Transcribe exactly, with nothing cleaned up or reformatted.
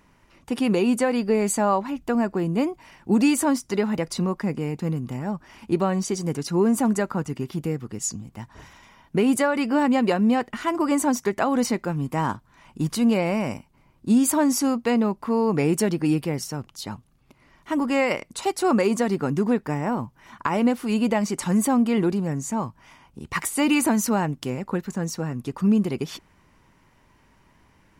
특히 메이저리그에서 활동하고 있는 우리 선수들의 활약 주목하게 되는데요. 이번 시즌에도 좋은 성적 거두기 기대해 보겠습니다. 메이저리그 하면 몇몇 한국인 선수들 떠오르실 겁니다. 이 중에 이 선수 빼놓고 메이저리그 얘기할 수 없죠. 한국의 최초 메이저리거 누굴까요? 아이엠에프 위기 당시 전성기를 노리면서 이 박세리 선수와 함께 골프 선수와 함께 국민들에게 힘